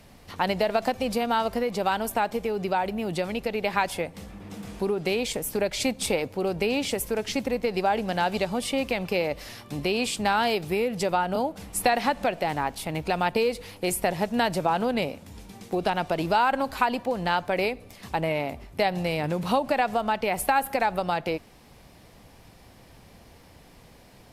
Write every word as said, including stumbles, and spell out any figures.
અને દર વખતની જેમ આ વખતે જવાનો સાથે તેઓ દિવાળીની ઉજવણી કરી રહ્યા છે। પૂરો દેશ સુરક્ષિત છે, પૂરો દેશ સુરક્ષિત રીતે દિવાળી મનાવી રહ્યો છે, કેમ કે દેશના એ વીર જવાનો સરહદ પર તૈનાત છે અને એટલા માટે જ એ સરહદના જવાનોને પોતાના પરિવારનો ખાલીપો ના પડે અને તેમને અનુભવ કરાવવા માટે, અહેસાસ કરાવવા માટે